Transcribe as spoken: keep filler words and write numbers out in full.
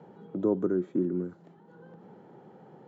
добрые фильмы